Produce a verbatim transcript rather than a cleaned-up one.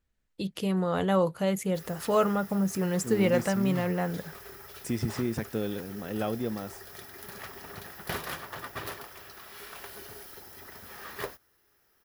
y que mueva la boca de cierta forma, como si uno estuviera Uy, también sí. hablando. Sí, sí, sí, exacto. El, el audio más.